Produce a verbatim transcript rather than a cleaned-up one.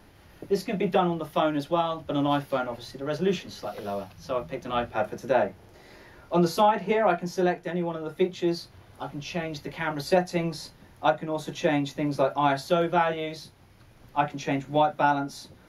This can be done on the phone as well, but on iPhone obviously the resolution is slightly lower, so I picked an iPad for today. On the side here I can select any one of the features. I can change the camera settings. I can also change things like I S O values. I can change white balance.